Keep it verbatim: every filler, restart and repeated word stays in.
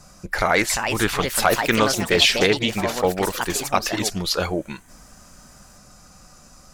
Im Kreis wurde von Zeitgenossen der schwerwiegende Vorwurf des Atheismus erhoben.